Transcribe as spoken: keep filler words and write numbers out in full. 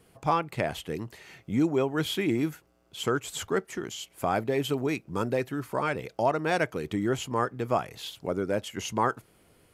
podcasting, you will receive Searched Scriptures five days a week, Monday through Friday, automatically to your smart device, whether that's your smart